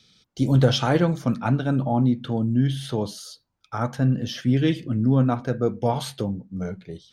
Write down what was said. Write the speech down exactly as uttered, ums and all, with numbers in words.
Die Unterscheidung von anderen "Ornithonosus"-Arten ist schwierig und nur nach der Beborstung möglich.